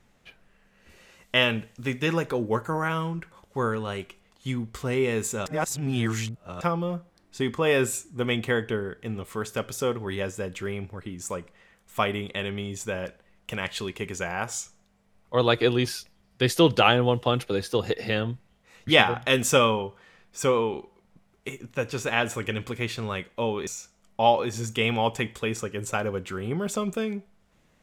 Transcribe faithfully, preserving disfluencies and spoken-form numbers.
And they did like a workaround where like you play as uh, Tama. So you play as the main character in the first episode where he has that dream where he's like fighting enemies that can actually kick his ass. Or like at least they still die in one punch, but they still hit him. Yeah, something. and so so it, that just adds like an implication like, oh, is all is this game all take place like inside of a dream or something?